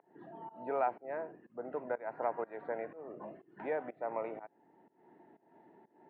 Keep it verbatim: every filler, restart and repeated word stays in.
jelasnya bentuk dari astral projection itu dia bisa melihat